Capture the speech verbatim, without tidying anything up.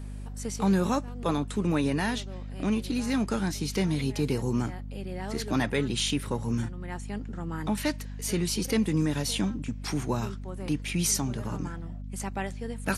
En Europe, pendant tout le Moyen-Âge, on utilisait encore un système hérité des Romains. C'est ce qu'on appelle les chiffres romains. En fait, c'est le système de numération du pouvoir, des puissants de Rome.